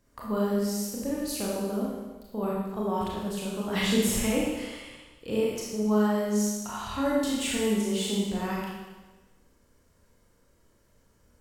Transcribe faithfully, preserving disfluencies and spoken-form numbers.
was a bit of a struggle though, or a lot of a struggle, I should say. It was hard to transition back